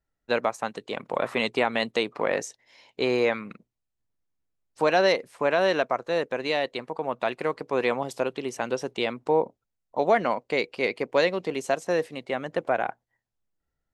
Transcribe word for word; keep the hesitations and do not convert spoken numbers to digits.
bastante tiempo, definitivamente. Y pues eh, fuera de, fuera de la parte de pérdida de tiempo como tal, creo que podríamos estar utilizando ese tiempo, o bueno, que, que, que pueden utilizarse definitivamente para